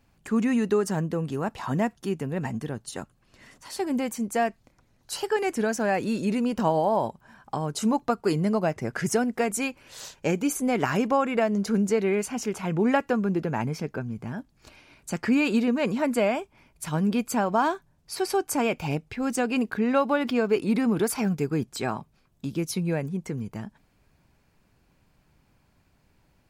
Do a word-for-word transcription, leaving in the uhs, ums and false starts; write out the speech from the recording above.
교류 유도 전동기와 변압기 등을 만들었죠. 사실 근데 진짜 최근에 들어서야 이 이름이 더 어, 주목받고 있는 것 같아요. 그전까지 에디슨의 라이벌이라는 존재를 사실 잘 몰랐던 분들도 많으실 겁니다. 자, 그의 이름은 현재 전기차와 수소차의 대표적인 글로벌 기업의 이름으로 사용되고 있죠. 이게 중요한 힌트입니다.